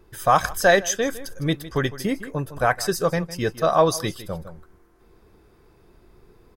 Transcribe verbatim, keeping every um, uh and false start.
Fachzeitschrift mit politik- und praxisorientierter Ausrichtung.